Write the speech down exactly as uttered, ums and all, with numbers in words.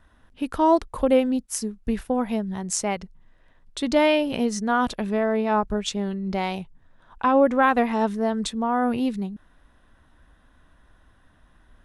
He called Koremitsu before him and said, "Today is not a very opportune day. I would rather have them tomorrow evening."